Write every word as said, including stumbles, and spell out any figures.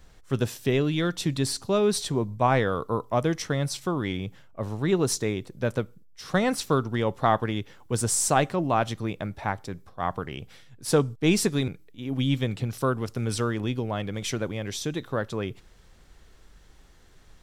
for the failure to disclose to a buyer or other transferee of real estate that the transferred real property was a psychologically impacted property. So basically, we even conferred with the Missouri legal line to make sure that we understood it correctly.